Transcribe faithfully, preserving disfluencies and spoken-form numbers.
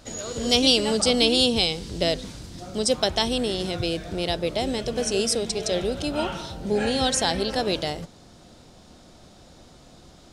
नहीं, मुझे नहीं है डर, मुझे पता ही नहीं है वेद मेरा बेटा है। मैं तो बस यही सोच के चल रही हूँ कि वो भूमि और साहिल का बेटा है।